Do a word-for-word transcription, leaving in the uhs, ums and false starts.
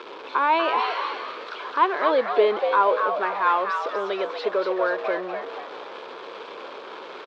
I, I haven't really been out of my house, only to go to work and